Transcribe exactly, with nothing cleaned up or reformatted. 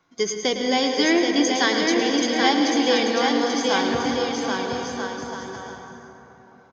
The stabilizer design to return them to their normal size.